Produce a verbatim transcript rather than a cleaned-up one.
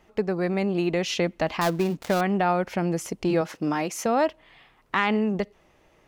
to the women leadership that have been turned out from the city of Mysore, and the